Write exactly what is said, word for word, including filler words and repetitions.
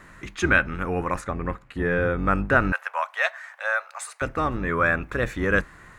ikke med den, overraskende nok, men den er tilbake. Og så spilte han jo en tre fire